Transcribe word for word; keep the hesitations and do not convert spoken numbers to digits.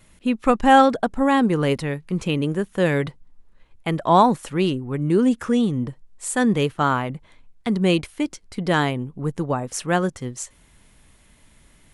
he propelled a perambulator containing the third, and all three were newly cleaned, Sunday-fied, and made fit to dine with the wife's relatives.